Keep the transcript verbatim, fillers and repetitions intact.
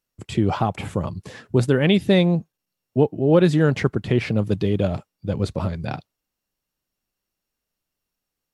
to hopped from. Was there anything, what, what is your interpretation of the data that was behind that?